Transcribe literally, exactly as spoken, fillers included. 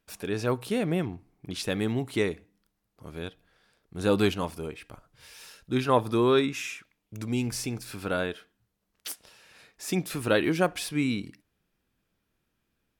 F três é o que é mesmo. Isto é mesmo o que é. Estão a ver? Mas é o duzentos e noventa e dois, pá. duzentos e noventa e dois, domingo cinco de fevereiro. cinco de fevereiro, eu já percebi...